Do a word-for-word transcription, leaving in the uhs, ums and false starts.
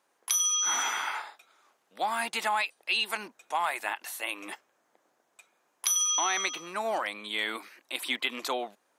Why did I even buy that thing? I'm ignoring you, if you didn't all...